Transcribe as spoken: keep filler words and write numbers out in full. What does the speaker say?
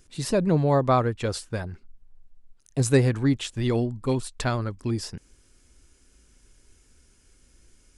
She said no more about it just then, as they had reached the old ghost town of Gleason.